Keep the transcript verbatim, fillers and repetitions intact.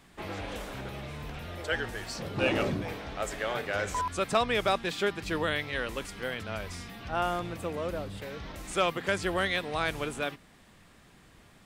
Tiger face. There you go. How's it going, guys? So tell me about this shirt that you're wearing here. It looks very nice. Um, it's a loadout shirt. So because you're wearing it in line, what does that mean?